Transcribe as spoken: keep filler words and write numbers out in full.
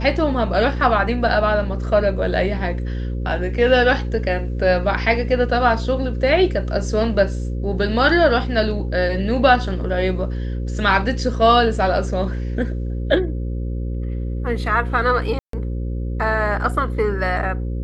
حياتهم هبقى اروحها بعدين بقى بعد ما اتخرج ولا اي حاجه. بعد كده رحت كانت بقى حاجه كده تبع الشغل بتاعي، كانت اسوان بس، وبالمره رحنا النوبه عشان قريبه، بس ما عدتش خالص على اسوان. مش عارفه انا ايه اصلا في